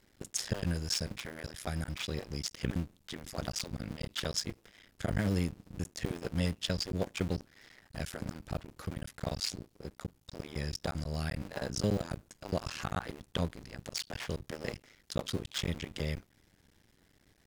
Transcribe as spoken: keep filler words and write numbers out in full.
the turn of the century, really, financially at least. Him and Jim Floyd Hasselman made Chelsea, primarily the two that made Chelsea watchable. Uh, Frank Lampard would come in, of course, a couple of years down the line. Uh, Zola had a lot of heart, he was dogged, he had that special ability to absolutely change a game.